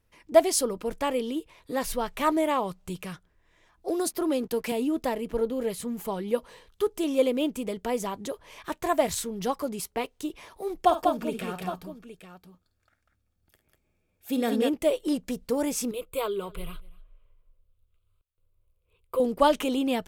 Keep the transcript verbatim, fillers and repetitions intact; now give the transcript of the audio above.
Deve solo portare lì la sua camera ottica, uno strumento che aiuta a riprodurre su un foglio tutti gli elementi del paesaggio attraverso un gioco di specchi un po' complicato. complicato. Finalmente il pittore si mette all'opera. Con qualche linea